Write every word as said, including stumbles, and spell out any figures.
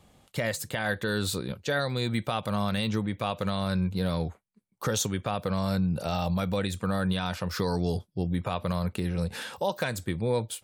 cast of characters. You know, Jeremy will be popping on, Andrew will be popping on, you know, Chris will be popping on. Uh, my buddies Bernard and Yash, I'm sure, will will be popping on occasionally. All kinds of people. We'll